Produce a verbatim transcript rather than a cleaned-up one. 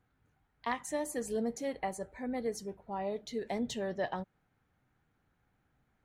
Access is limited as a permit is required to enter the